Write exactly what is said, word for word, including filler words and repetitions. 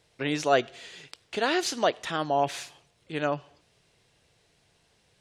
And he's like, could I have some like time off, you know?